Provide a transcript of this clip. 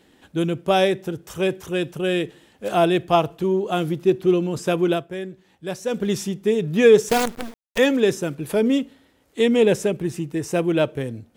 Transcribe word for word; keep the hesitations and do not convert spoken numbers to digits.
de ne pas être très, très, très, aller partout, inviter tout le monde, ça vaut la peine. La simplicité, Dieu est simple, aime les simples familles, aimer la simplicité, ça vaut la peine.